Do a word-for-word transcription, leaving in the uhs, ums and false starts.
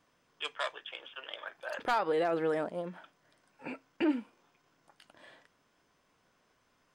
You'll probably change the name, I bet. Probably. That was really lame.